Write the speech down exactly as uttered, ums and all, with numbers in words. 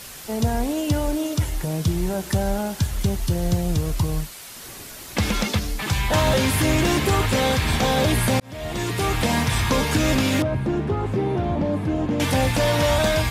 出ないように鍵はかけておこう。愛せるとか愛されるとか僕には少し重すぎたから